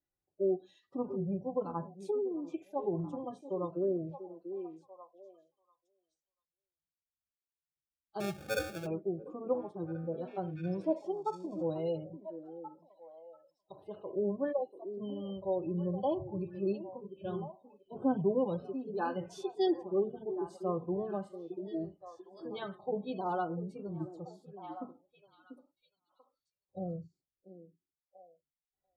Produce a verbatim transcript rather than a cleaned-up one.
그리고 그 미국은 아침 식사가 엄청 맛있더라고. 아니, 그러지 말고 그런 거 잘 모른다. 약간 무쇠콩 같은 거에 막 약간 오믈렛 같은 거 있는데 거기 베이컨이랑 그냥 너무 맛있어. 이 안에 치즈 들어있는 것도 진짜 너무 맛있고 그냥 거기 나라 음식은 미쳤어. 어.